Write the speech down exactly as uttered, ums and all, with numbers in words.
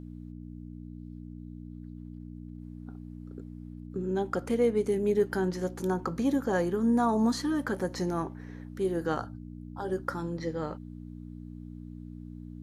なんかテレビで見る感じだとなんかビルがいろんな面白い形のビルがある感じが